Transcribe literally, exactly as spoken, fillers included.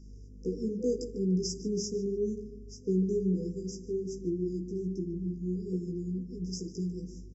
The impact on discretionary spending by households will likely to be higher than anticipated.